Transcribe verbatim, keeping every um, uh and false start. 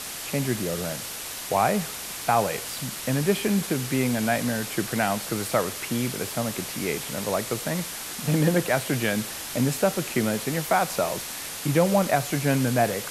change your deodorant. Why? Phthalates. In addition to being a nightmare to pronounce because they start with P, but they sound like a T H. I never like those things. They mimic estrogen, and this stuff accumulates in your fat cells. You don't want estrogen mimetics